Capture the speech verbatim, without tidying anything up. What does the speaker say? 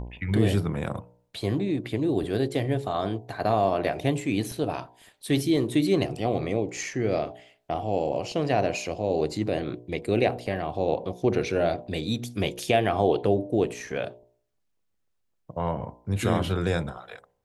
频率是对，怎么样？频率频率，我觉得健身房达到两天去一次吧。最近最近两天我没有去，然后剩下的时候我基本每隔两天，然后或者是每一每天，然后我都过去。哦，你主要是嗯。练哪里啊？